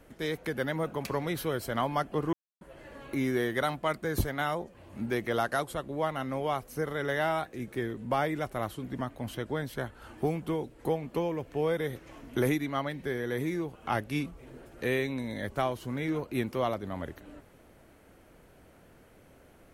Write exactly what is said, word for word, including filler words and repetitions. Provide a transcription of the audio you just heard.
Es que tenemos el compromiso del senador Marco Rubio y de gran parte del Senado de que la causa cubana no va a ser relegada y que va a ir hasta las últimas consecuencias junto con todos los poderes legítimamente elegidos aquí en Estados Unidos y en toda Latinoamérica.